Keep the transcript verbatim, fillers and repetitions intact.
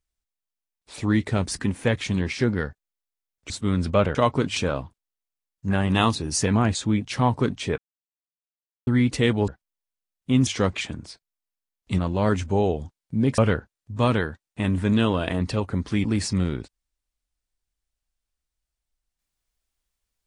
three cups confectioner sugar, two spoons butter chocolate shell, nine ounces semi-sweet chocolate chip, three tablespoons. Instructions. In a large bowl, mix butter, butter, and vanilla until completely smooth.